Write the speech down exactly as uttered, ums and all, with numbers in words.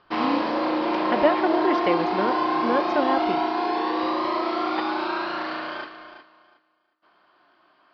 I bet for Mother's Day was not, not so happy.